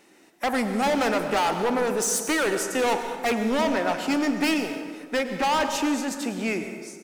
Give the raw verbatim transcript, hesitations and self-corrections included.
Every woman of God, woman of the Spirit, is still a woman, a human being that God chooses to use.